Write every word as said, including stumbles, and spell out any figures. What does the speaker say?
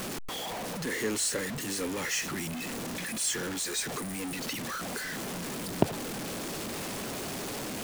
The hillside is a lush green and serves as a community park.